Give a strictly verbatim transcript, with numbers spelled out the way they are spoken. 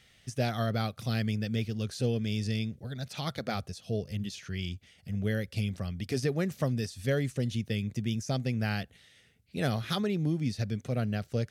that are about climbing that make it look so amazing. We're going to talk about this whole industry and where it came from, because it went from this very fringy thing to being something that, you know, how many movies have been put on Netflix